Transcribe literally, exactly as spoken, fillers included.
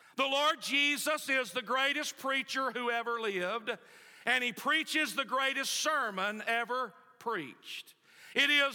The Lord Jesus is the greatest preacher who ever lived, and he preaches the greatest sermon ever preached. It is